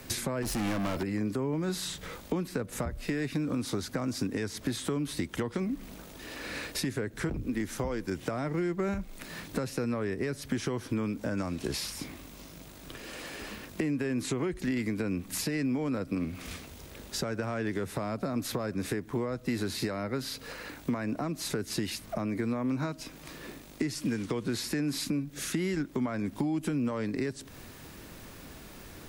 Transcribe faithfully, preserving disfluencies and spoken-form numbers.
des Freisinger Mariendomes und der Pfarrkirchen unseres ganzen Erzbistums die Glocken. Sie verkünden die Freude darüber, dass der neue Erzbischof nun ernannt ist. In den zurückliegenden zehn Monaten, seit der Heilige Vater am zweiten Februar dieses Jahres meinen Amtsverzicht angenommen hat, ist in den Gottesdiensten viel um einen guten neuen Erzbischof